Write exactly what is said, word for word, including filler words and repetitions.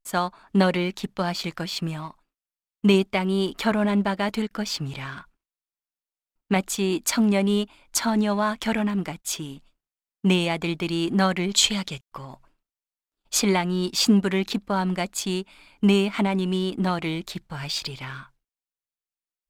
주께서 너를 기뻐하실 것이며 네 땅이 결혼한 바가 될 것임이라. 마치 청년이 처녀와 결혼함 같이 네 아들들이 너를 취하겠고 신랑이 신부를 기뻐함 같이 네 하나님이 너를 기뻐하시리라.